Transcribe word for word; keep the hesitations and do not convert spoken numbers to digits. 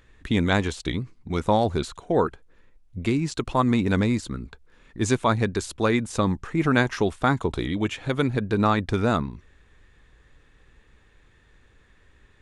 He in majesty, with all his court, gazed upon me in amazement, as if I had displayed some preternatural faculty which heaven had denied to them.